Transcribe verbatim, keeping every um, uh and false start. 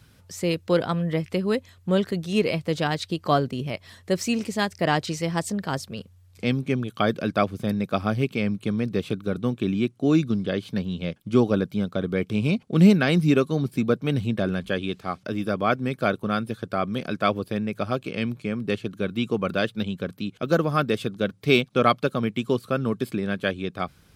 से पुरअमन रहते हुए मुल्क गिर एहतजाज की कॉल दी है। तफसील के साथ कराची से हसन काज़मी। एम के एम के कायद अल्ताफ हुसैन ने कहा है कि एम के एम में दहशतगर्दों के लिए कोई गुंजाइश नहीं है। जो गलतियां कर बैठे हैं उन्हें नाइन जीरो को मुसीबत में नहीं डालना चाहिए था। अजीजाबाद में कारकुनान से खिताब में अल्ताफ हुसैन ने कहा कि एम के एम दहशतगर्दी को बर्दाश्त नहीं करती। अगर वहां दहशतगर्द थे तो राब्ता कमेटी को उसका नोटिस लेना चाहिए था।